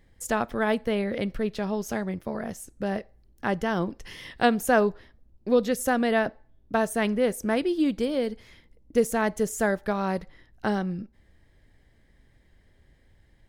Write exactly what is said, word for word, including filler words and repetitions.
stop right there and preach a whole sermon for us, but I don't. Um, so we'll just sum it up by saying this. Maybe you did decide to serve God um,